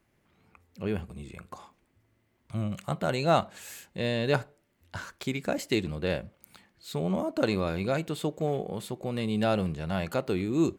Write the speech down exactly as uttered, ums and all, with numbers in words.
よんひゃくにじゅうえんか。うん、あたりが、えー、で切り返しているので、そのあたりは意外と底、底値になるんじゃないかという